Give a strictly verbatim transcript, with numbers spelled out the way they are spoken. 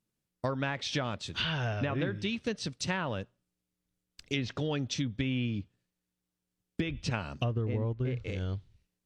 or Max Johnson. Now, their defensive talent is going to be big time. Otherworldly, and, yeah.